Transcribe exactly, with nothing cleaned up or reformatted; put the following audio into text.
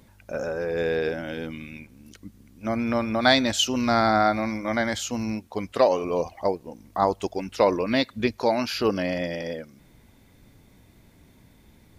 eh, non, non, non hai nessuna, non, non hai nessun controllo, auto, autocontrollo né, né conscio né